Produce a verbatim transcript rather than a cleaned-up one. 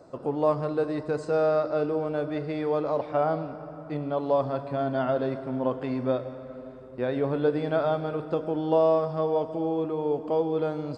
اتقوا الله الذي تساءلون به والأرحام إن الله كان عليكم رقيبا. يا أيها الذين آمنوا اتقوا الله وقولوا قولا